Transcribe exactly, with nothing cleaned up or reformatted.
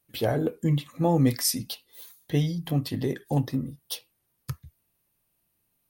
marsupial uniquement au Mexique, pays dont il est endémique.